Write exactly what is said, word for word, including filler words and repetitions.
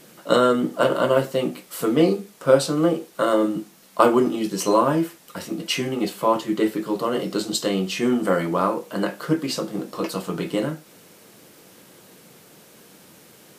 Um, and, and I think, for me, personally, um, I wouldn't use this live. I think the tuning is far too difficult on it. It doesn't stay in tune very well, and that could be something that puts off a beginner.